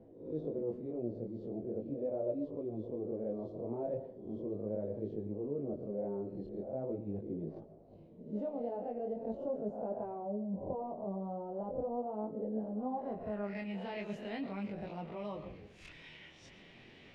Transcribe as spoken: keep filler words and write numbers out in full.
Questo per offrire un servizio completo a chi verrà alla Dispoli non solo troverà il nostro mare, non solo troverà le frecce di colori, ma troverà anche spettacoli e divertimento. Diciamo che la sagra di acca show è stata un po' uh, la prova del nome per organizzare questo evento, anche per la Prologo.